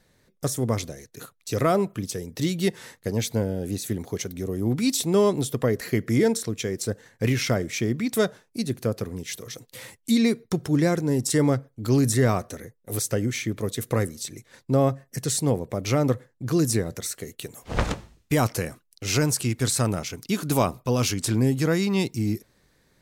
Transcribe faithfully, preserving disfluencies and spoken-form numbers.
освобождает их. Тиран, плетя интриги, конечно, весь фильм хочет героя убить, но наступает хэппи-энд, случается решающая битва, и диктатор уничтожен. Или популярная тема «Гладиаторы», восстающие против правителей. Но это снова поджанр гладиаторское кино. Пятое. Женские персонажи. Их два. Положительная героиня и